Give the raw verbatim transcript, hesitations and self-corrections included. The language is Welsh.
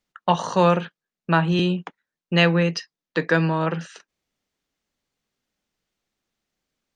Ochr, mae hi, newid dy gymorth.